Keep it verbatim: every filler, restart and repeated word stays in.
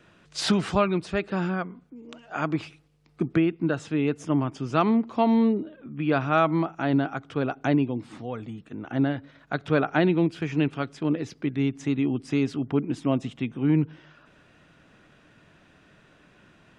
Zu folgendem Zwecke habe ich gebeten, dass wir jetzt noch mal zusammenkommen. Wir haben eine aktuelle Einigung vorliegen, eine aktuelle Einigung zwischen den Fraktionen S P D, C D U, C S U, Bündnis neunzig Die Grünen